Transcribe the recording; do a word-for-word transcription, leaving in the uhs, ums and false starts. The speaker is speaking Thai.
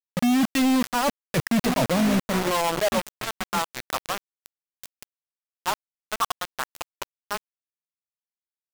จริงครับแต่คือจะบอกว่ามันจำลองได้